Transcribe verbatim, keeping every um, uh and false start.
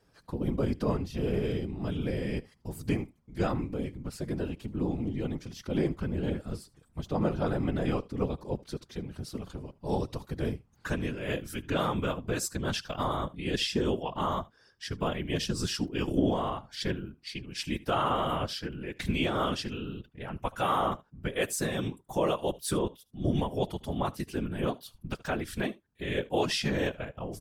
קוראים בעיתון שמלא עובדים גם בסקנדרי קיבלו מיליונים של שקלים, כנראה, אז מה שאתה אומר, עליהם מניות, לא רק אופציות כשהם נכנסו לחברה, או תוך כדי. כנראה, וגם בהרבה הסכמי השקעה יש הוראה שבה אם יש איזשהו אירוע של שינוי שליטה, של קנייה, של הנפקה, בעצם כל האופציות מומרות אוטומטית למניות, דקה לפני, או שהעובדים